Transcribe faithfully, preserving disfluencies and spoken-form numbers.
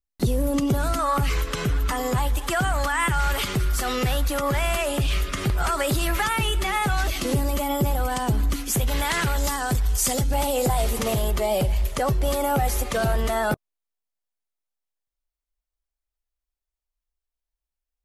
You know I like that you're wild, so make your way over here right now. We only got a little while, you're sticking out loud. Celebrate life with me, babe. Don't be in a rush to go now.